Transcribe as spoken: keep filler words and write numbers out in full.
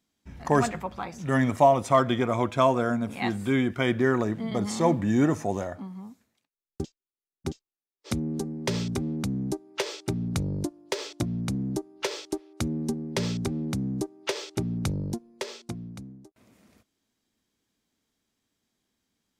Of course, wonderful place. During the fall, it's hard to get a hotel there, and if yes. you do, you pay dearly. Mm-hmm. But it's so beautiful there. Mm-hmm.